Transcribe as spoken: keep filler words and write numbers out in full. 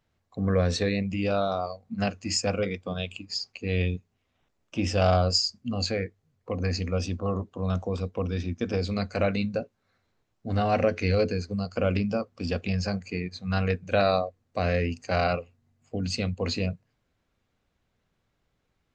como lo hace hoy en día un artista de reggaetón X, que quizás, no sé, por decirlo así, por, por una cosa, por decir que te des una cara linda, una barra que diga que te des una cara linda, pues ya piensan que es una letra para dedicar full cien por ciento.